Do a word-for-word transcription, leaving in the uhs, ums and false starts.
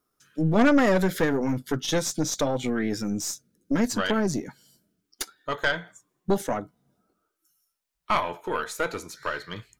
one of my other favorite ones, for just nostalgia reasons, might surprise right. you. Okay. Bullfrog. Oh, of course. That doesn't surprise me.